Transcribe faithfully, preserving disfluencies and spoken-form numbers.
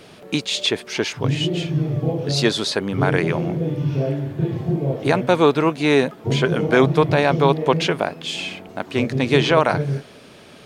Idźcie w przyszłość z Jezusem i Maryją. Jan Paweł drugi był tutaj, aby odpoczywać na pięknych jeziorach.